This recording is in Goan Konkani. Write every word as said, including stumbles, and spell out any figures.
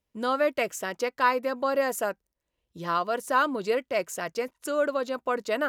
नवे टॅक्साचे कायदे बरे आसात! ह्या वर्सा म्हजेर टॅक्साचें चड वजें पडचें ना.